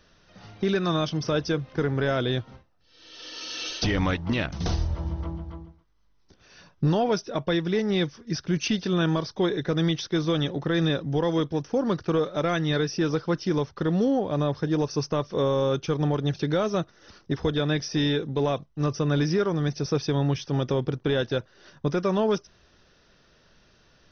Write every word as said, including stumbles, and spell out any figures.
или на нашем сайте Крым Реалии. Тема дня. Новость о появлении в исключительной морской экономической зоне Украины буровой платформы, которую ранее Россия захватила в Крыму, она входила в состав э, Черноморнефтегаза и в ходе аннексии была национализирована вместе со всем имуществом этого предприятия. Вот эта новость